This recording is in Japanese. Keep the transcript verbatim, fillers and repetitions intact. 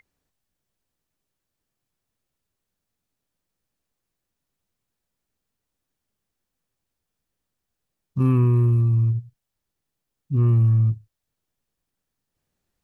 うーん、うーん。